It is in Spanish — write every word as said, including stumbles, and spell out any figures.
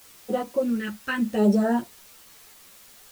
con una pantalla